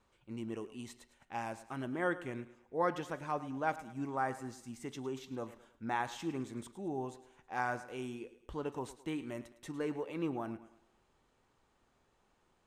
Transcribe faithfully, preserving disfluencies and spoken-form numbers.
in the Middle East as un-American, or just like how the left utilizes the situation of mass shootings in schools as a political statement to label anyone